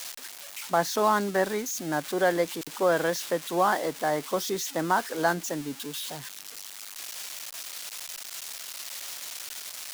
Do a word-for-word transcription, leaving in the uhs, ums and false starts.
Basoan, berriz, naturalekiko errespetua eta ekosistemak lantzen dituzte.